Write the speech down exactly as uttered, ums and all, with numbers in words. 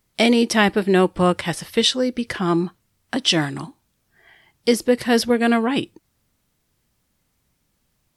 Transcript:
any type of notebook has officially become a journal is because we're going to write.